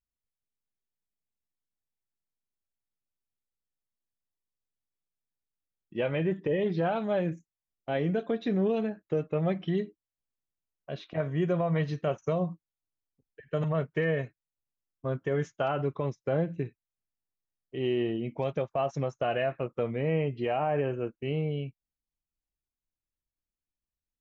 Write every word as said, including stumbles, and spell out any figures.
Já meditei já, mas ainda continua, né? Estamos aqui. Acho que a vida é uma meditação, tentando manter, manter o estado constante. E enquanto eu faço umas tarefas também, diárias, assim,